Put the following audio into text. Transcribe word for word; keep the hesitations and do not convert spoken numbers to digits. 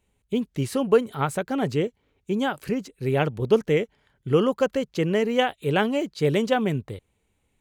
ᱤᱧ ᱛᱤᱥᱦᱚᱸ ᱵᱟᱹᱧ ᱟᱸᱥ ᱟᱠᱟᱱᱟ ᱡᱮ ᱤᱧᱟᱹᱜ ᱯᱷᱨᱤᱡᱽ ᱨᱮᱭᱟᱲ ᱵᱚᱫᱚᱞᱛᱮ ᱞᱚᱞᱚ ᱠᱟᱛᱮ ᱪᱮᱱᱱᱟᱭ ᱨᱮᱭᱟᱜ ᱮᱞᱟᱝ ᱮ ᱪᱮᱞᱮᱧᱡᱼᱟ ᱢᱮᱱᱛᱮ ᱾